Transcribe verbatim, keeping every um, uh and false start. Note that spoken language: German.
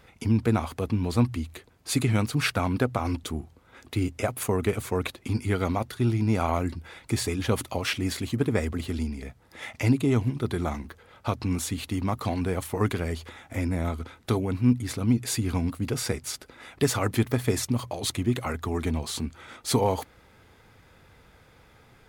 im benachbarten Mosambik. Sie gehören zum Stamm der Bantu. Die Erbfolge erfolgt in ihrer matrilinealen Gesellschaft ausschließlich über die weibliche Linie. Einige Jahrhunderte lang hatten sich die Makonde erfolgreich einer drohenden Islamisierung widersetzt. Deshalb wird bei Festen noch ausgiebig Alkohol genossen. So auch